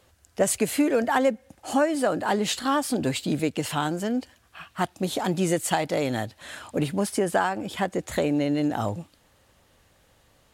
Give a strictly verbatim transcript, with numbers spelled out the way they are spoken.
Das Gefühl und alle Häuser und alle Straßen, durch die wir gefahren sind, hat mich an diese Zeit erinnert. Und ich muss dir sagen, ich hatte Tränen in den Augen.